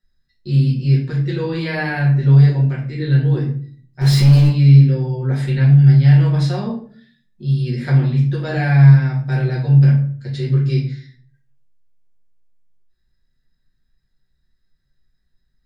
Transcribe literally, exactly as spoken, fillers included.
y, y después te lo voy a, te lo voy a compartir en la nube. Así lo, lo afinamos mañana o pasado y dejamos listo para, para la compra, ¿cachai? Porque